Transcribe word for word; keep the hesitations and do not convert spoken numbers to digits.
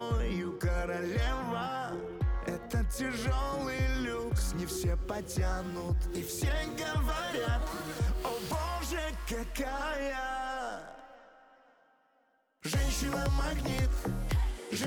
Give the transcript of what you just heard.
мою королева. Это тяжелый люкс, не все потянут, и все говорят: о боже, какая женщина-магнит.